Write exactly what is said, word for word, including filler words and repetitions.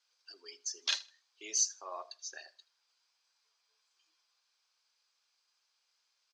awaits him, his heart sad.